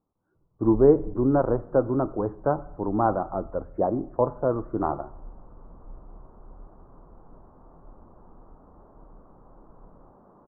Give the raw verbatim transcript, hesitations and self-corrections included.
Prové d'una resta d'una cuesta formada al Terciari força erosionada.